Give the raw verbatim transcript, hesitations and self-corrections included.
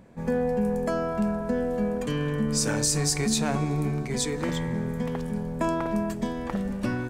Sensiz geçen gecelerim